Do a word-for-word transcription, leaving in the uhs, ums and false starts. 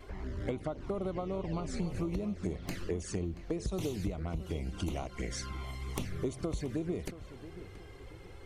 El factor de valor más influyente es el peso del diamante en quilates. Esto se debe